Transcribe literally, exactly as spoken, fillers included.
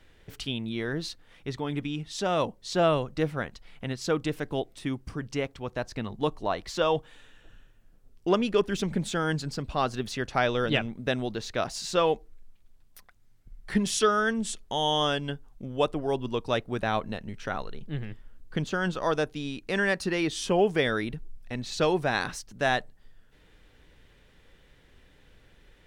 fifteen years is going to be so, so different. And it's so difficult to predict what that's going to look like. So let me go through some concerns and some positives here, Tyler, and yep. then, then we'll discuss. So concerns on what the world would look like without net neutrality. Mm-hmm. Concerns are that the internet today is so varied and so vast that